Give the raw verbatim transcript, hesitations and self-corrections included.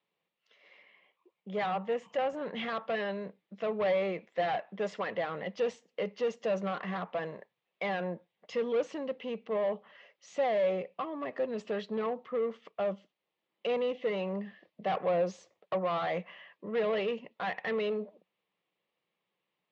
Yeah, this doesn't happen the way that this went down. It just it just does not happen. And to listen to people say, "Oh my goodness, there's no proof of anything that was awry." Really? I I mean